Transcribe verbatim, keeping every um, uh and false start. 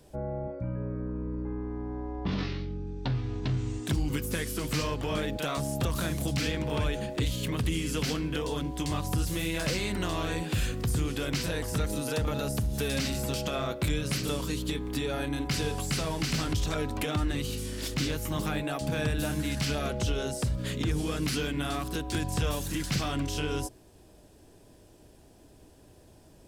Du willst Text und Flow, Boy, das ist doch kein Problem, Boy. Ich mach diese Runde und du machst es mir ja eh neu. Zu deinem Text sagst du selber, dass der nicht so stark ist, doch ich geb dir einen Tipp, Sound puncht halt gar nicht. Jetzt noch ein Appell an die Judges, ihr Hurensöhne, achtet bitte auf die Punches.